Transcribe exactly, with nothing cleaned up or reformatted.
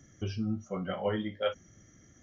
Von der Oiliger